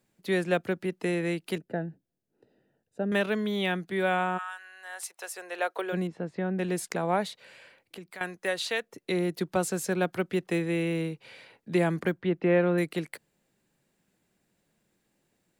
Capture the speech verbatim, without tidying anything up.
Tu es la propiété de quelqu'un. Ça me remet un peu à la situation de la colonisation, de l'esclavage. Quelqu'un t'achète et tu passes à ser la propiété de, de un propriétaire ou de quelqu'un.